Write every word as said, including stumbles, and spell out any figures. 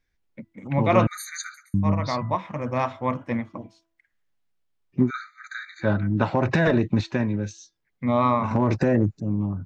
مجرد والله بس تتفرج على البحر ده حوار تاني خالص. فعلا ده حوار تالت مش تاني بس. ده اه. حوار تالت والله.